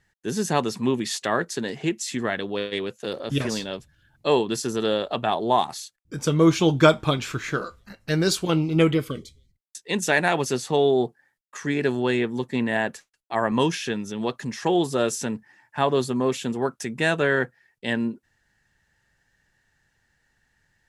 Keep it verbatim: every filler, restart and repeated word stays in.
this is how this movie starts, and it hits you right away with a, a yes. feeling of, oh, this is a, about loss. It's emotional gut punch for sure. And this one, no different. Inside Out was this whole creative way of looking at our emotions and what controls us and how those emotions work together. And